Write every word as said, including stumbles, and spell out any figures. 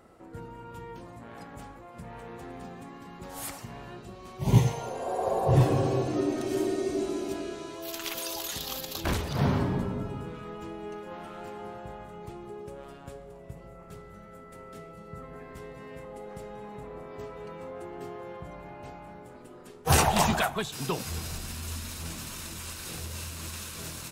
必须赶快行动！